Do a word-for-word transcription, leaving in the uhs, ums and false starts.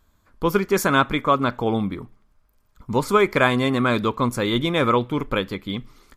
Pozrite sa napríklad na Kolumbiu. Vo svojej krajine nemajú dokonca jediné World Tour preteky